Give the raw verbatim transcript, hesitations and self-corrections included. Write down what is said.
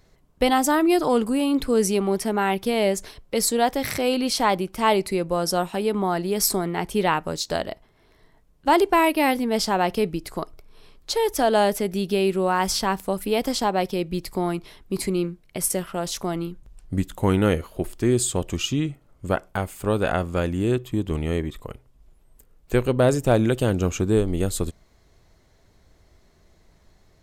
به نظر میاد الگوی این توزیع متمرکز به صورت خیلی شدیدتری توی بازارهای مالی سنتی رواج داره. ولی برگردیم به شبکه بیت کوین. چه اطلاعات دیگه‌ای رو از شفافیت شبکه بیت کوین میتونیم استخراج کنیم؟ بیت کوین‌های خفته ساتوشی و افراد اولیه توی دنیای بیت کوین. طبق بعضی تحلیل‌ها که انجام شده میگن ساتوشی